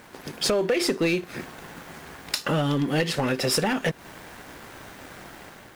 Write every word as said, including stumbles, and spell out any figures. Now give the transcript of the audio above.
So basically, um, I just wanted to test it out.